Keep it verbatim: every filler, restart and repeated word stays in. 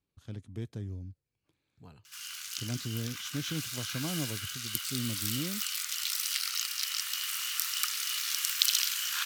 חלק ב' היום. וואלה. כיוון שזה שני שירים שכבר שמענו, אבל פשוט זה ביצועים מדהימים.